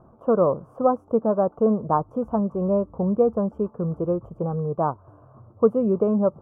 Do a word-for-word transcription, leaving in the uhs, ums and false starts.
초로, 스와스티카 같은 나치 상징의 공개 전시 금지를 추진합니다. 호주 유대인 협회